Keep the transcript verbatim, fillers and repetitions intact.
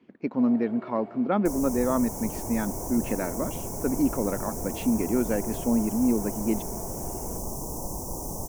ekonomilerini kalkındıran ve buna devam etmek isteyen ülkeler var. Tabii ilk olarak akla Çin geliyor. Özellikle son yirmi yıldaki gecikme